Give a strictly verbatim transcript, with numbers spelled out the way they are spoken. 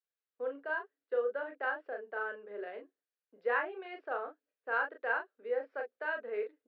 हुनका चौदह टा संतान भेलनि, जाहि मे सँ सात टा वयस्कता धरि